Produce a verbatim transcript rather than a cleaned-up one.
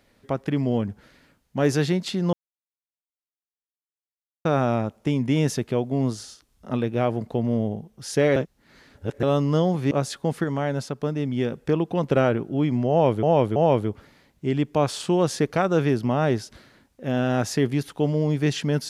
patrimônio. Mas a gente não essa tendência que alguns alegavam como certa, ela não veio a se confirmar nessa pandemia. Pelo contrário, o imóvel, imóvel, imóvel ele passou a ser cada vez mais a ser visto como um investimento